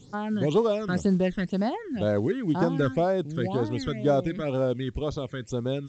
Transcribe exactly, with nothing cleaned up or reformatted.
Bonjour, Anne. Passez une belle fin de semaine? Ben oui, week-end ah, de fête. Fait ouais. que je me suis fait gâter par euh, mes proches en fin de semaine.